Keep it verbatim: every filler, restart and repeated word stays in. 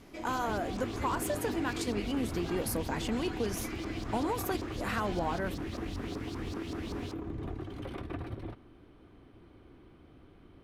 Uh, the process of him actually making his debut at Seoul Fashion Week was almost like how water...